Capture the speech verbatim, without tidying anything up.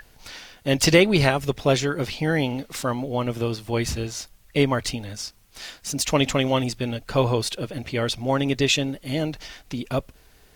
And today we have the pleasure of hearing from one of those voices, A. Martinez. Since twenty twenty-one, he's been a co-host of N P R's Morning Edition and the Up